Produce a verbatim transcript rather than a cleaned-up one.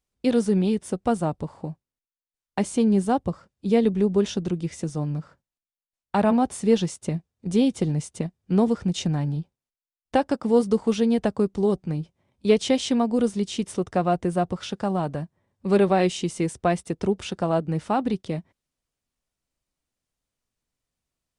И, разумеется, по запаху. Осенний запах я люблю больше других сезонных. Аромат свежести, деятельности, новых начинаний. Так как воздух уже не такой плотный, я чаще могу различить сладковатый запах шоколада, вырывающийся из пасти труб шоколадной фабрики,